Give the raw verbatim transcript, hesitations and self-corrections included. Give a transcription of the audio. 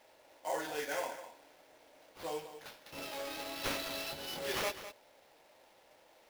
already laid down. So